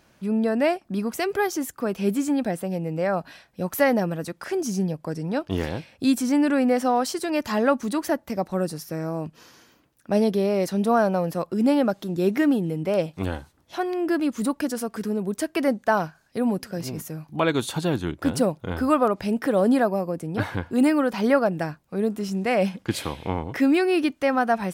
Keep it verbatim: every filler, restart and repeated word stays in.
육 년에 미국 샌프란시스코에 대지진이 발생했는데요. 역사에 남을 아주 큰 지진이었거든요. 예. 이 지진으로 인해서 시중에 달러 부족 사태가 벌어졌어요. 만약에 전종환 아나운서 은행에 맡긴 예금이 있는데 예. 현금이 부족해져서 그 돈을 못 찾게 됐다. 이러면 어떡하시겠어요? 음, 빨리 가서 찾아야죠. 그렇죠. 예. 그걸 바로 뱅크런이라고 하거든요. 은행으로 달려간다. 뭐 이런 뜻인데 그쵸. 어. 금융위기 때마다 발생